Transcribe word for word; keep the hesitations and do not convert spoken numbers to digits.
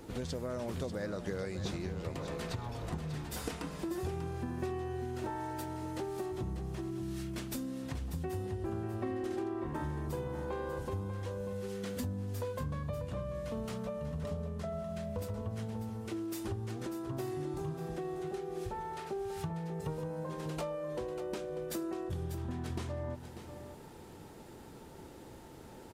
Questo brano è molto bello che ho in giro.